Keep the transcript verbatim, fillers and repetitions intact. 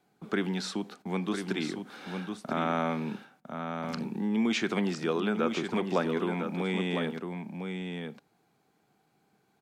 привнесут в индустрию. В индустрию. А, а, мы еще этого не сделали, да, то есть мы планируем, сделали, да, мы, мы планируем, мы